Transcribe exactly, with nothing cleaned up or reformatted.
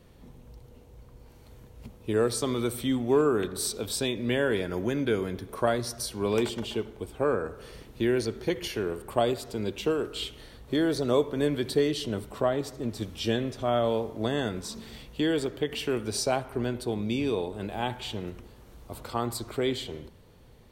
Here are some of the few words of Saint Mary and a window into Christ's relationship with her. Here is a picture of Christ in the church. Here is an open invitation of Christ into Gentile lands. Here is a picture of the sacramental meal and action of consecration.